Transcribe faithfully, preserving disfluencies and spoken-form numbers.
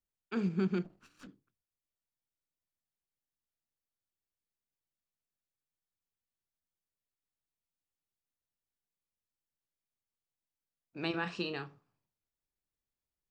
Me imagino.